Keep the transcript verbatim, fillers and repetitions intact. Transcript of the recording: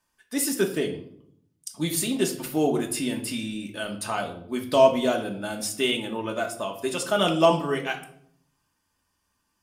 This is the thing. We've seen this before with the T N T um, title, with Darby Allin and Sting and all of that stuff. They just kind of lumber it at